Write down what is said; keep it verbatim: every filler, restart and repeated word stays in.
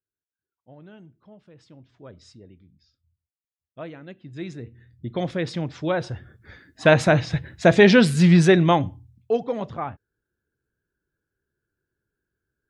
On a une confession de foi ici à l'Église. Ah, il y en a qui disent les, les confessions de foi, ça, ça, ça, ça, ça fait juste diviser le monde. Au contraire.